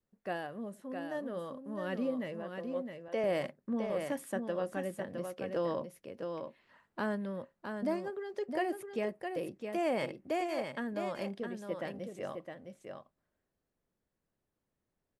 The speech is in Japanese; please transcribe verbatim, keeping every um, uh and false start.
かもうそんなのもうありえないわと思ってもうさっさと別れたんですけど、あの大学の時から付き合っていてであの遠距離してたんですよ。